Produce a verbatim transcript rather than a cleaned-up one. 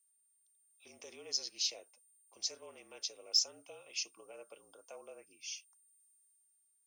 L'interior és esguixat, conserva una imatge de la santa aixoplugada per un retaule de guix.